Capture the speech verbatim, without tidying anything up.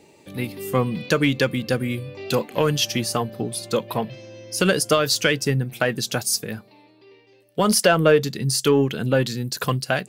from w w w dot orange tree samples dot com. So let's dive straight in and play the Stratosphere. Once downloaded, installed and loaded into Kontakt,